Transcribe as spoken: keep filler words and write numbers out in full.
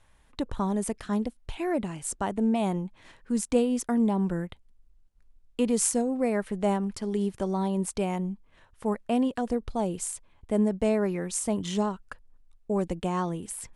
looked upon as a kind of paradise by the men whose days are numbered. It is so rare for them to leave the lion's den for any other place than the barriers Saint Jacques or the galleys.